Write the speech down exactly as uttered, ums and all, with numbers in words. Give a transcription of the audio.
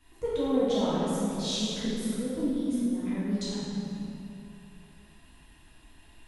The door ajar so that she could slip in easily on her return.